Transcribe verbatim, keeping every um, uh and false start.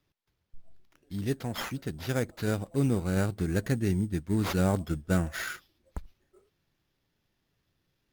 Il est ensuite directeur honoraire de l'Académie des beaux-arts de Binche.